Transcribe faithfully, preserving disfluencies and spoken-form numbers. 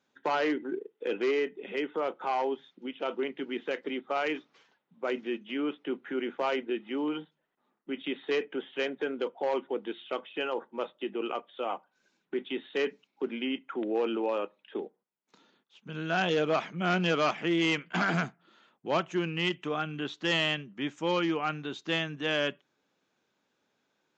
five red heifer cows which are going to be sacrificed by the Jews to purify the Jews, which is said to strengthen the call for destruction of Masjid al-Aqsa, which is said could lead to World War Two. Bismillahir Rahmanir Rahim. What you need to understand, before you understand that,